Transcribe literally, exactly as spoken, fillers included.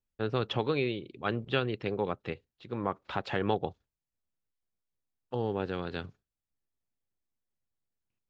그래서 적응이 완전히 된 것 같아. 지금 막 다 잘 먹어. 어, 맞아, 맞아.